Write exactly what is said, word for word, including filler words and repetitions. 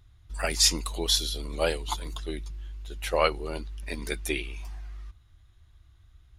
Racing courses in Wales include the Tryweryn and the Dee.